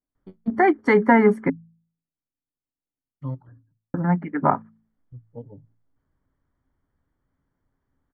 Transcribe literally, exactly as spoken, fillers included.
痛いっちゃ痛いですけど、なるじゃなければ。ほど。